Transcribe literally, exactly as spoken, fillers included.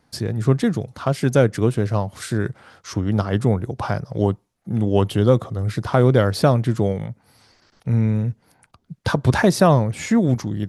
你说这种它是在哲学上是属于哪一种流派呢？我我觉得可能是它有点像这种，嗯，它不太像虚无主义